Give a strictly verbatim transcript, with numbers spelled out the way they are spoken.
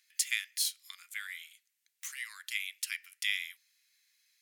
tent on a very preordained type of day.